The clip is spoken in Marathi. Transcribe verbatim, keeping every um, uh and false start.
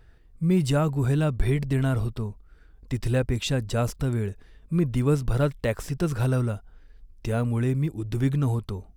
मी ज्या गुहेला भेट देणार होतो तिथल्यापेक्षा जास्त वेळ मी दिवसभरात टॅक्सीतच घालवला त्यामुळे मी उद्विग्न होतो.